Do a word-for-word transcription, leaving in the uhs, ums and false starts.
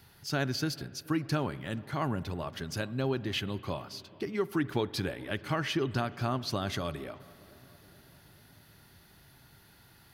Side assistance, free towing, and car rental options at no additional cost. Get your free quote today at carshield dot com slash audio.